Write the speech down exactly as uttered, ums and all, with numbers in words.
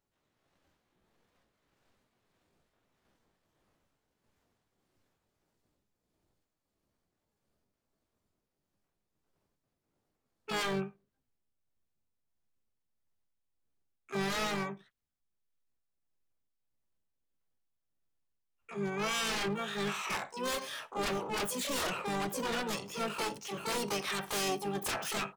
嗯，那还好，因为我我其实也喝，我基本上每天喝只喝一杯咖啡，就是早上。